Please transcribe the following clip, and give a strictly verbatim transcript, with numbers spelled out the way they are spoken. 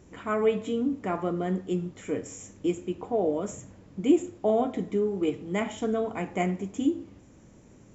encouraging government interest is because this all to do with national identity